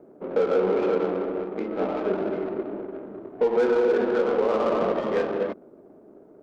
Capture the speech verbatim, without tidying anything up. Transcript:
Witam wszystkich. Obecny